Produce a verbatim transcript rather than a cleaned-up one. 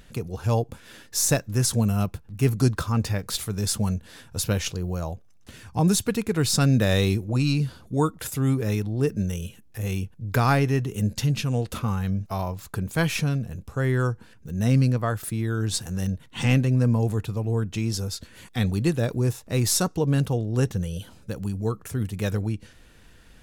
It will help set this one up, give good context for this one especially well. On this particular Sunday, we worked through a litany, a guided, intentional time of confession and prayer, the naming of our fears, and then handing them over to the Lord Jesus. And we did that with a supplemental litany that we worked through together. We